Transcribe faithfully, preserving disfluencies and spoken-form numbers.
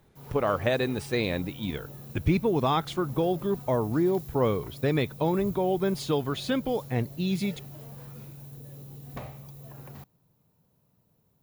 put our head in the sand either. The people with Oxford Gold Group are real pros. They make owning gold and silver simple and easy to